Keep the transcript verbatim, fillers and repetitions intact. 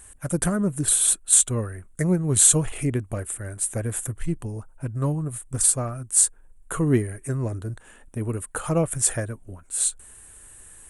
At the time of this story, England was so hated by France that if the people had known of Masad's career in London, they would have cut off his head at once.